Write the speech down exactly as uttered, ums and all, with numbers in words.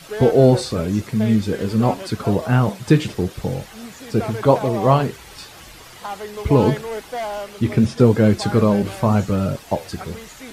but also you can use it as an optical out digital port. So if you've got the right plug, you can still go to good old fibre optical.